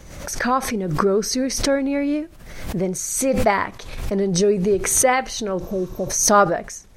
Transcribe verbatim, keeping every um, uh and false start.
coffee in a grocery store near you? Then sit back and enjoy the exceptional taste of Starbucks.